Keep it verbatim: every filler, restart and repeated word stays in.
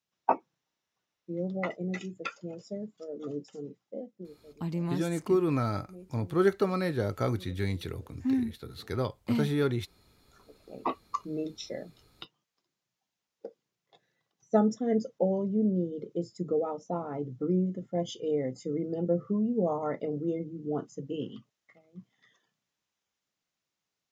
あります。非常にクールなこのプロジェクトマネージャー川口純一郎君っていう人ですけど、うん、私よりSometimes all you need is to go outside, breathe the fresh air, to remember who you are and where you want to be.